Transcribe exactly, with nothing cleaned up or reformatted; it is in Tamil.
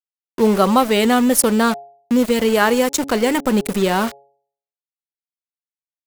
உங்க அம்மா வேணாம்னு சொன்னா நீ வேற யாரையாச்சும் கல்யாணம் பண்ணிக்குவியா?